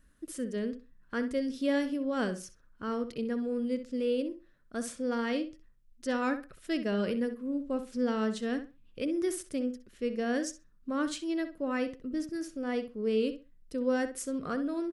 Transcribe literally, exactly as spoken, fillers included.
Incident until here he was, out in the moonlit lane, a slight, dark figure in a group of larger, indistinct figures marching in a quite businesslike way towards some unknown